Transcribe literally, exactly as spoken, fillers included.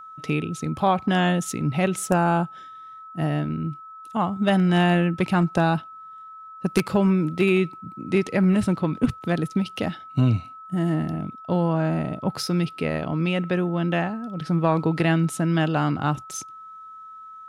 till sin partner, sin hälsa, eh, ja, vänner, bekanta. Så att det, kom, det, det är ett ämne som kommer upp väldigt mycket. Mm. Eh, och eh, också mycket om medberoende. Och liksom, var går gränsen mellan att